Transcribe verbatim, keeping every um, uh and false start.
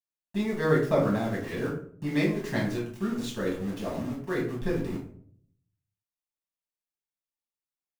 Being a very clever navigator, he made the transit through the Strait of Magellan with great rapidity.